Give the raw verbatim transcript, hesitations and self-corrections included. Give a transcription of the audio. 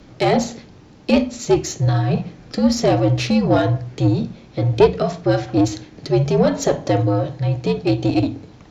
S eight six nine two seven three one D, and date of birth is twenty-first September nineteen eighty-eight.